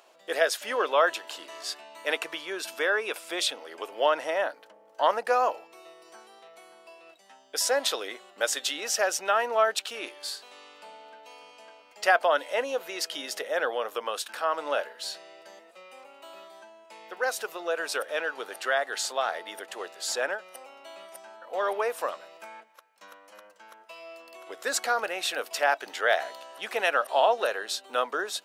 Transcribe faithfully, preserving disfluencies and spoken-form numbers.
It has fewer larger keys, and it can be used very efficiently with one hand, on the go. Essentially, Messagease has nine large keys. Tap on any of these keys to enter one of the most common letters. The rest of the letters are entered with a drag or slide either toward the center or away from it. With this combination of tap and drag, you can enter all letters, numbers,